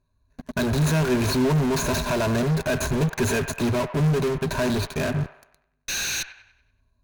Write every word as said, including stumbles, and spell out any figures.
An dieser Revision muss das Parlament als Mitgesetzgeber unbedingt beteiligt werden.